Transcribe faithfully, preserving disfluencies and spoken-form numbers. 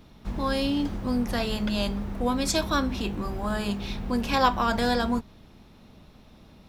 เฮ้ยมึงใจเย็นๆกูว่าไม่ใช่ความผิดมึงเว้ยมึงแค่รับออเดอร์แล้วมึง